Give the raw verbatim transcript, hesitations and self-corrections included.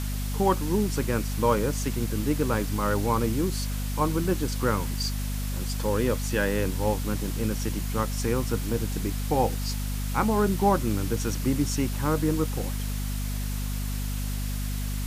Court rules against lawyers seeking to legalize marijuana use on religious grounds. And story of C I A involvement in inner-city drug sales admitted to be false. I'm Oren Gordon, and this is B B C Caribbean Report.